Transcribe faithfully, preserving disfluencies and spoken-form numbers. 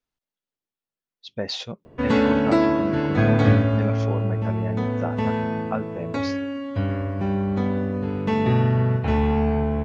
Spesso è riportato comunque nella forma italianizzata Altemus.